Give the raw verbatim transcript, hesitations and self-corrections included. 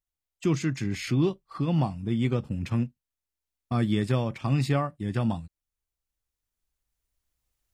就是指蛇和蟒的一个统称，啊，也叫长仙儿，也叫蟒。